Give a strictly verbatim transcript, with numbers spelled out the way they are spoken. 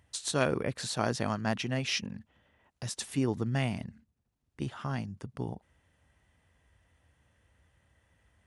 so exercise our imagination as to feel the man behind the book.